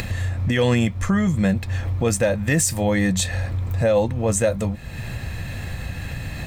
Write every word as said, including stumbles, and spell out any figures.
The only improvement was that this voyage held was that the